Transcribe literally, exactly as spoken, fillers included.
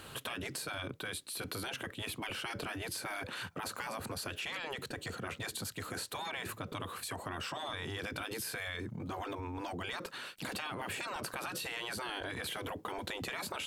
традиция. То есть, это, знаешь, как есть большая традиция рассказов на сочельник, таких рождественских историй, в которых все хорошо, и этой традиции довольно много лет. Хотя, вообще, надо сказать, я не знаю, если вдруг кому-то интересно,